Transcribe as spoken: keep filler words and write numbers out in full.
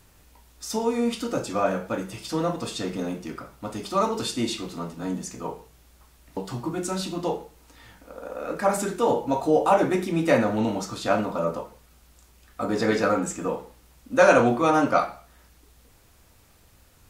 そういう人たちはやっぱり適当なことしちゃいけないっていうか、まあ、適当なことしていい仕事なんてないんですけど、特別な仕事からすると、まあ、こうあるべきみたいなものも少しあるのかなと。あ、ぐちゃぐちゃなんですけど、だから僕はなんか